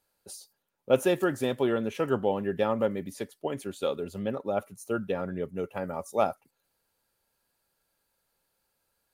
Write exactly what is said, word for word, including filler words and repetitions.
Let's say, for example, you're in the Sugar Bowl and you're down by maybe six points or so. There's a minute left. It's third down and you have no timeouts left.